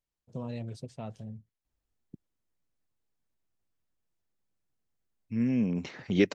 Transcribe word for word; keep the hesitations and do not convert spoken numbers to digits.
तुम्हारे हमेशा साथ हैं। हम्म ये